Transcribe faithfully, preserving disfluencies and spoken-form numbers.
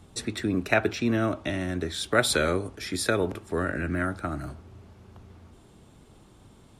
Between cappuccino and espresso, she settled for an Americano.